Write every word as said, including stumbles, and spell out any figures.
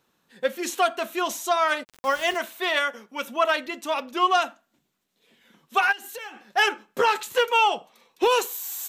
If you start to feel sorry or interfere with what I did to Abdullah, Va'asim el próximo! Hus!